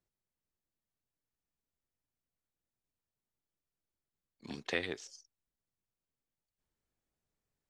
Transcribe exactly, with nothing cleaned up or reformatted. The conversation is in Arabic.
ممتاز.